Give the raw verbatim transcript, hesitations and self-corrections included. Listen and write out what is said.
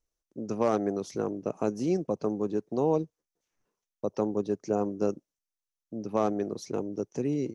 два минус лямбда один, потом будет ноль, потом будет лямбда два минус лямбда три